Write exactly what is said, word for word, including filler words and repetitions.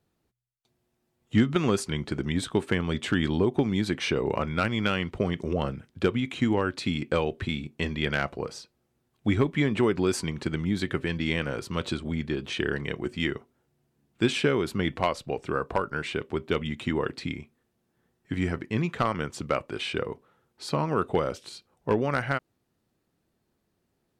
You've been listening to the Musical Family Tree Local Music Show on ninety-nine point one W Q R T L P Indianapolis. We hope you enjoyed listening to the music of Indiana as much as we did sharing it with you. This show is made possible through our partnership with W Q R T. If you have any comments about this show, song requests, or want to have